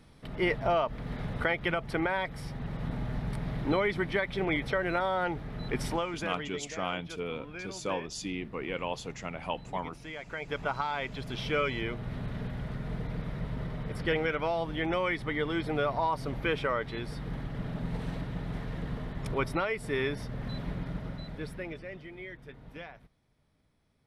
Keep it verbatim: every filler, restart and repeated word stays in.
it up. Crank it up to max. Noise rejection, when you turn it on, it slows everything down. Not just trying to, to sell the seed, but yet also trying to help farmers. You can see I cranked up the high just to show you. It's getting rid of all your noise, but you're losing the awesome fish arches. What's nice is this thing is engineered to death.